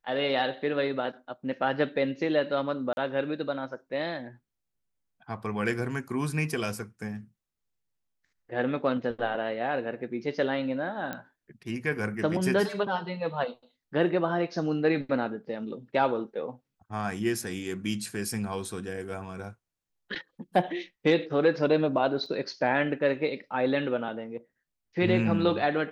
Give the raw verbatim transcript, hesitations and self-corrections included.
अरे यार फिर वही बात, अपने पास जब पेंसिल है तो हम बड़ा घर भी तो बना सकते हैं। हाँ, पर बड़े घर में क्रूज नहीं चला सकते हैं। घर में कौन चला रहा है यार, घर के पीछे चलाएंगे ना। ठीक है, घर के पीछे। समुंदर ही बना देंगे भाई। घर के बाहर एक समुंदर ही बना देते हैं हम लोग, क्या बोलते हो? हाँ, ये सही है, बीच फेसिंग हाउस हो जाएगा हमारा। फिर थोड़े थोड़े में बाद उसको एक्सपैंड करके एक आइलैंड बना देंगे। फिर एक हम लोग हम्म। एडवर्टाइज